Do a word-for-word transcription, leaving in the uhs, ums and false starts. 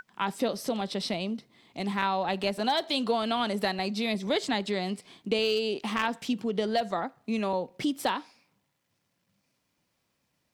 I felt so much ashamed. And how, I guess, another thing going on is that Nigerians, rich Nigerians, they have people deliver, you know, pizza